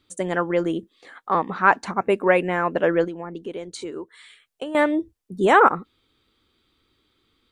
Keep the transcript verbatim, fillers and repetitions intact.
on a really um, hot topic right now that I really want to get into. And yeah.